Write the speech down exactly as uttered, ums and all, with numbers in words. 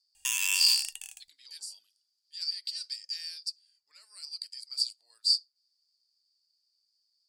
It can be overwhelming. It's, yeah, it can be. And whenever I look at these message boards,